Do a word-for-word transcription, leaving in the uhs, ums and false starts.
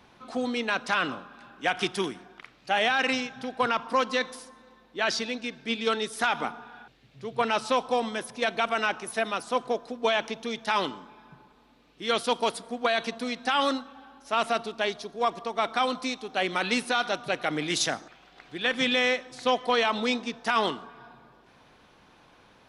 kumi na tano ya Kitui. Tayari tuko na projects ya shilingi bilioni saba. Tuko na soko, mmesikia governor akisema soko kubwa ya Kitui Town. Hiyo soko kubwa ya Kitui Town sasa tutaichukua kutoka county, tutaimaliza na tutaikamilisha. Vile vile soko ya Mwingi Town